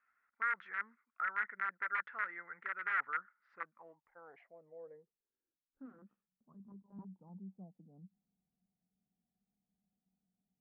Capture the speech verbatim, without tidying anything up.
"Well, Jim, I reckon I'd better tell you and get it over," said old Parrish one morning. Parrish, like my jaunty self again.